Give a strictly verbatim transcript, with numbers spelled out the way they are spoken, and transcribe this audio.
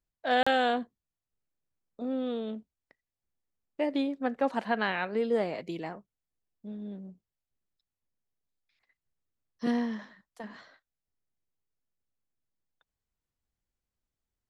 เอออืมก็ดีมันก็พัฒนาเรื่อยๆอ่ะดีแล้วอืมเฮ้อจ้ะ